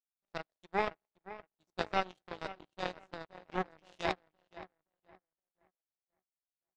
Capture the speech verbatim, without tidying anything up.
Так, его, его сказали, что он отличается от трех вещей.